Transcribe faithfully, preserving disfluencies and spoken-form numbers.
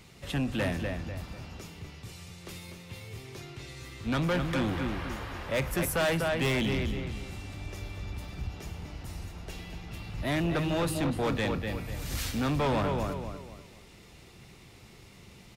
Action plan. Number two, exercise daily. And the most important, number one,